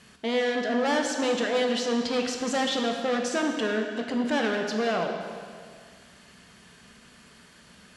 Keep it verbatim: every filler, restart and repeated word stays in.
And unless Major Anderson takes possession of Fort Sumter, the Confederates will.